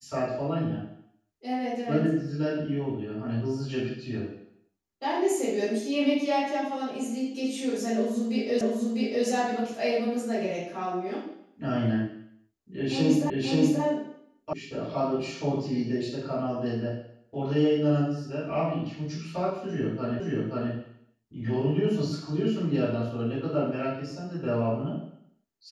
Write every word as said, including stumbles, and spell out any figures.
saat falan ya. Evet, evet. Böyle diziler iyi oluyor. Hani hızlıca bitiyor. Ben de seviyorum. İşte, yemek yerken falan izleyip geçiyoruz. Hani, uzun bir öz uzun bir özel bir vakit ayırmamıza da gerek kalmıyor. Aynen. Ya, O şey, yüzden eee, o şey yüzden işte Haber Show T V'de, işte Kanal D'de orada yayınlanan diziler abi iki buçuk saat sürüyor. Hani sürüyor. Hani yoruluyorsun, sıkılıyorsun bir yerden sonra. Ne kadar merak etsen de devamını.